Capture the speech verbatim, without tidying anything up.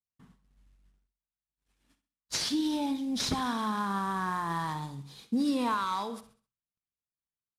千山鸟